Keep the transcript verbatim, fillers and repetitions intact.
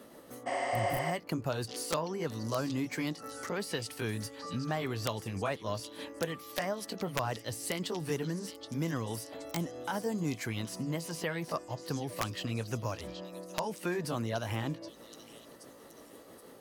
A diet composed solely of low-nutrient, processed foods may result in weight loss, but it fails to provide essential vitamins, minerals, and other nutrients necessary for optimal functioning of the body. Whole foods, on the other hand,